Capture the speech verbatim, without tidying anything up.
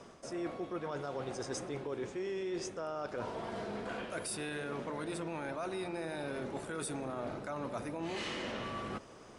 Πού προτιμάτε να αγωνίζεσαι, στην κορυφή ή στα άκρα? Εντάξει, ο προπονητής που με βάλει είναι υποχρέωση μου να κάνω το καθήκον μου.